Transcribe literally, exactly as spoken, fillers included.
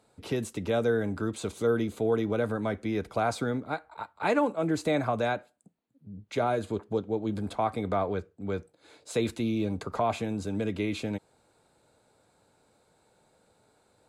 kids together in groups of thirty, forty, whatever it might be at the classroom. I, I don't understand how that jives with what, what we've been talking about with, with safety and precautions and mitigation.